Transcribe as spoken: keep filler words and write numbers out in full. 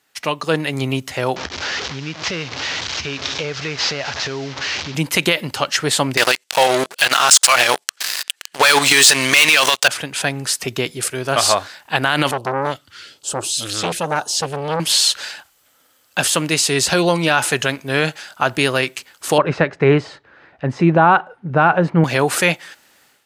struggling and you need help, you need to take every set of tool. You need to get in touch with somebody like Paul and ask for help, while using many other different things to get you through this. Uh-huh. And I never done it. So mm-hmm. say for that seven months, if somebody says, how long you have to drink now? I'd be like, forty-six days. And see, that that is no healthy.